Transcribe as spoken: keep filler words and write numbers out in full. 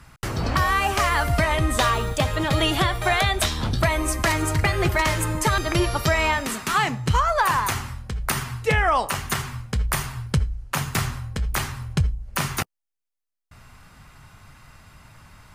I have friends, I definitely have friends. Friends, friends, friendly friends. Time to meet my friends. I'm Paula. Daryl.